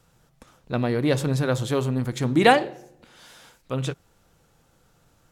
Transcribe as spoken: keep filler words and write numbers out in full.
La mayoría suelen ser asociados a una infección viral.